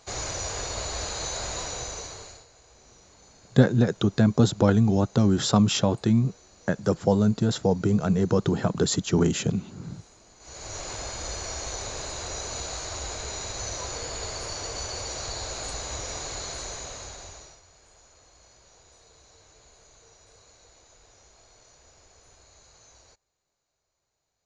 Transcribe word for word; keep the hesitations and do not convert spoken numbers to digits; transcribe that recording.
That led to tempers boiling water, with some shouting at the volunteers for being unable to help the situation.